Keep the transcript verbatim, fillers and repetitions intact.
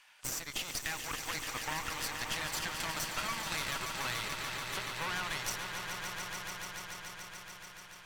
City Chiefs now want to play for the Broncos and the Jets. Joe Thomas only ever played for the Brownies.